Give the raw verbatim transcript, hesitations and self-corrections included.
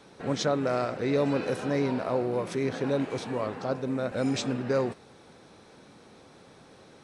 وإن شاء الله يوم الاثنين أو في خلال الأسبوع القادم مش نبداو